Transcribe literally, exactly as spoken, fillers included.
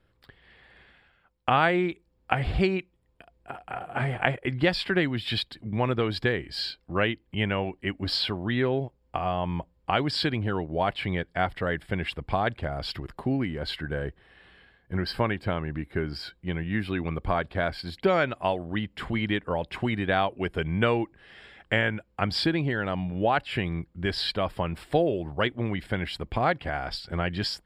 I I hate. I, I yesterday was just one of those days, right? You know, it was surreal. Um, I was sitting here watching it after I had finished the podcast with Cooley yesterday. And it was funny, Tommy, because, you know, usually when the podcast is done, I'll retweet it or I'll tweet it out with a note. And I'm sitting here and I'm watching this stuff unfold right when we finish the podcast. And I just